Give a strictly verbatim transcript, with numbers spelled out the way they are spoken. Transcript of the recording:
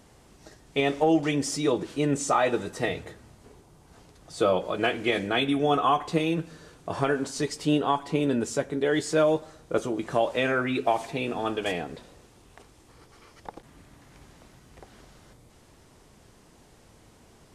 and O-ring sealed inside of the tank. So again, ninety-one octane, one hundred sixteen octane in the secondary cell. That's what we call N R E octane on demand.